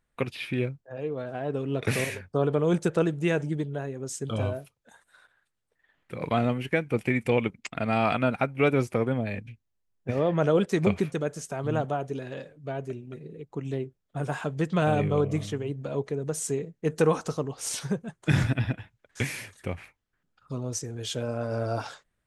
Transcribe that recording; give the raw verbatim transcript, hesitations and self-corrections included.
فكرتش فيها. ايوه عادي اقول لك طالب طالب، انا قلت طالب دي هتجيب النهايه بس اه. انت. طب انا مش كده، انت قلت لي طالب، انا انا لحد دلوقتي بستخدمها يعني. اه ما انا قلت طب. ممكن تبقى تستعملها مم. بعد ال... بعد ال- الكليه. انا حبيت ما ما اوديكش ايوه. بعيد بقى وكده، بس انت روحت خلاص. طب. خلاص يا باشا.